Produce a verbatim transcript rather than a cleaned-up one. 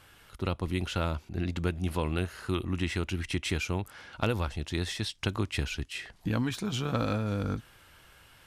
która powiększa liczbę dni wolnych. Ludzie się oczywiście cieszą, ale właśnie, czy jest się z czego cieszyć? Ja myślę, że